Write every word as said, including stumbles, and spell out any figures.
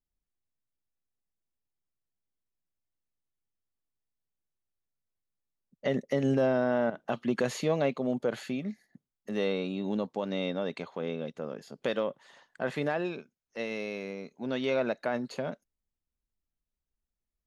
En, en la aplicación hay como un perfil de, y uno pone, ¿no? De qué juega y todo eso. Pero al final eh, uno llega a la cancha